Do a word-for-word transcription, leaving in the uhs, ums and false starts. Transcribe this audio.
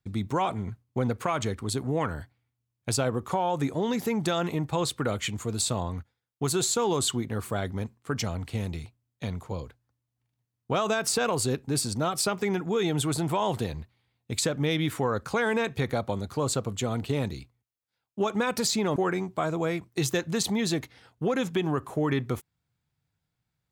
to be Broughton when the project was at Warner. As I recall, the only thing done in post-production for the song was a solo sweetener fragment for John Candy." End quote. Well, that settles it. This is not something that Williams was involved in, except maybe for a clarinet pickup on the close-up of John Candy. What Matt Decino reporting, by the way, is that this music would have been recorded before